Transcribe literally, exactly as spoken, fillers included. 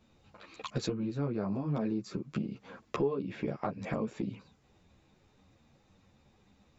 As a result, you are more likely to be poor if you are unhealthy.